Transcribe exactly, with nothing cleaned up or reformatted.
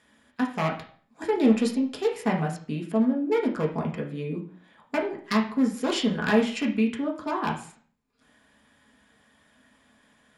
I thought, what an interesting case I must be from a medical point of view. What an acquisition I should be to a class.